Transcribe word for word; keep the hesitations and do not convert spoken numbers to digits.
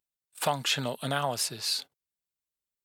Functional analysis.